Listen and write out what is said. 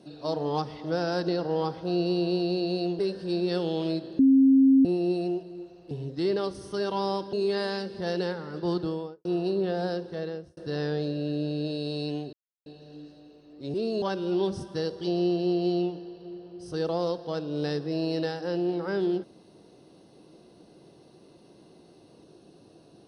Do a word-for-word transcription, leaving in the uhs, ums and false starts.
الرحمن الرحيم مالك يوم الدين اهدنا الصراط إياك نعبد وإياك نستعين هو المستقيم صراط الذين أنعمت